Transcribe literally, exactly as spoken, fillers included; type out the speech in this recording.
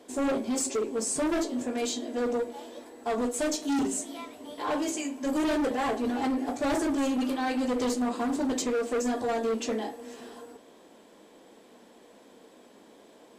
before in history, with so much information available uh, with such ease. Obviously, the good and the bad, you know, and plausibly we can argue that there's more harmful material, for example, on the internet.